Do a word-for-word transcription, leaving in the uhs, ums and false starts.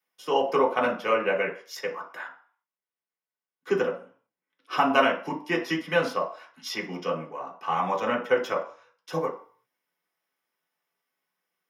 수 없도록 하는 전략을 세웠다. 그들은 한단을 굳게 지키면서 지구전과 방어전을 펼쳐 적을